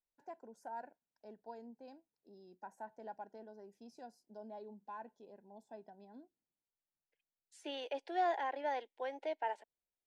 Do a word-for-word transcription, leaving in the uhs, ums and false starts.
a cruzar el puente y pasaste la parte de los edificios donde hay un parque hermoso ahí también? Sí, estuve a- arriba del puente para